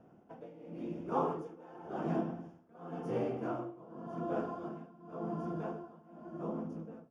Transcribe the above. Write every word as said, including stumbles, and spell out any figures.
Baby, going to Bethlehem, gonna take a